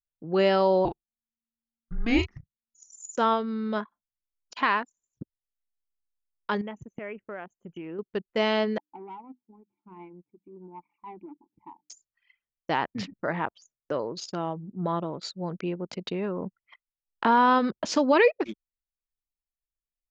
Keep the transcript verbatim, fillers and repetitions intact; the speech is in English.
will make some tasks unnecessary for us to do, but then allow us more time to do more high-level tasks that Mhm. perhaps those um, models won't be able to do. Um, so what are your